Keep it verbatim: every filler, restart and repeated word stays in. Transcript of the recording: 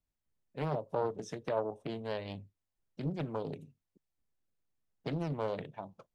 Nếu mà tôi tôi sẽ cho bộ phim này chín trên mười, chín trên mười thật.